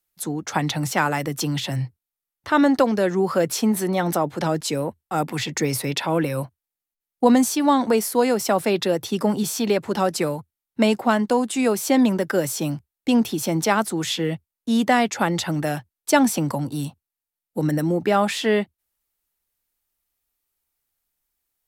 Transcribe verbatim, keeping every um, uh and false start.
族传承下来的精神。他们懂得如何亲自酿造葡萄酒，而不是追随潮流。我们希望为所有消费者提供一系列葡萄酒，每款都具有鲜明的个性，并体现家族式一代传承的匠心工艺。我们的目标是